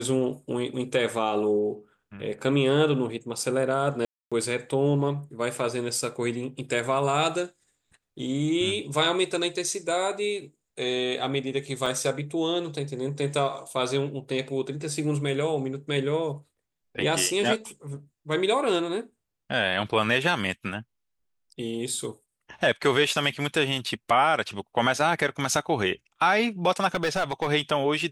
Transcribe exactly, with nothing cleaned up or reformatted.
um, um, um intervalo é, caminhando no ritmo acelerado, né? Depois retoma, vai fazendo essa corrida intervalada e vai aumentando a intensidade é, à medida que vai se habituando, tá entendendo? Tenta fazer um, um tempo trinta segundos melhor, um minuto melhor, e Entendi. assim a gente vai melhorando, né? É, é um planejamento, né? Isso. É, porque eu vejo também que muita gente para, tipo, começa, ah, quero começar a correr. Aí bota na cabeça, ah, vou correr então hoje